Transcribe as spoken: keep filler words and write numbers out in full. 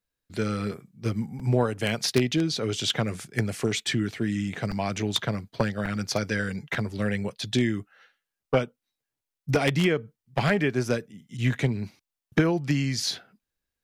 the the more advanced stages. I was just kind of in the first two or three kind of modules, kind of playing around inside there and kind of learning what to do. But the idea behind it is that you can build these